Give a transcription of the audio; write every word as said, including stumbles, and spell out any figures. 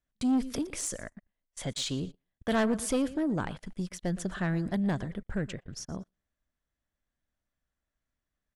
"Do you think, sir," said she, "that I would save my life at the expense of hiring another to perjure himself?"